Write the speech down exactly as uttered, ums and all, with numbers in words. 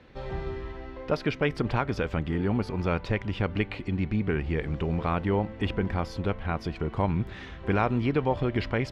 Das Gespräch zum Tagesevangelium ist unser täglicher Blick in die Bibel hier im Domradio. Ich bin Carsten Döpp, herzlich willkommen. Wir laden jede Woche Gesprächspartner